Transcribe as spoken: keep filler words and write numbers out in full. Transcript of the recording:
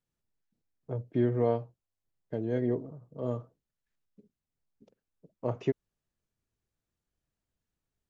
嗯，比如说，感觉有，嗯，啊，听，